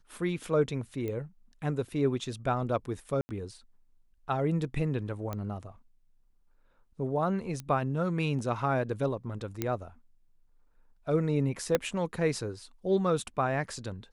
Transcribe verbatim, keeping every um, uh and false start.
free-floating fear and the fear which is bound up with phobias, are independent of one another. The one is by no means a higher development of the other. Only in exceptional cases, almost by accident,